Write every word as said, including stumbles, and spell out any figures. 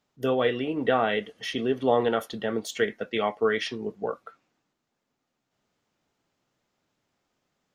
Though Eileen died, she lived long enough to demonstrate that the operation would work.